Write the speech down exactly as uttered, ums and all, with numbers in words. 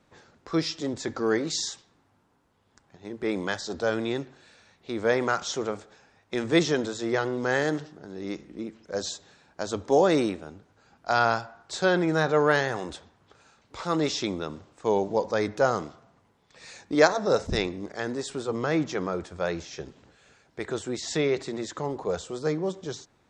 pushed into Greece, and him being Macedonian, he very much sort of envisioned as a young man, and he, he, as, as a boy even, uh, turning that around, punishing them for what they'd done. The other thing, and this was a major motivation, because we see it in his conquest, was that he wasn't just